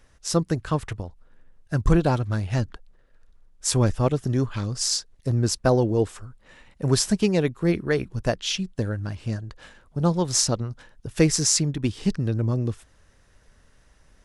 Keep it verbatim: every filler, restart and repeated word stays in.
something comfortable, and put it out of my head. So I thought of the new house and Miss Bella Wilfer, and was thinking at a great rate with that sheet there in my hand, when all of a sudden the faces seemed to be hidden in among the